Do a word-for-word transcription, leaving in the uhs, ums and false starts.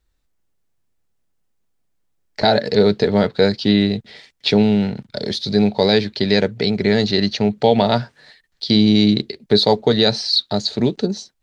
Cara, eu teve uma época que tinha um. Eu estudei num colégio que ele era bem grande, ele tinha um pomar que o pessoal colhia as, as frutas.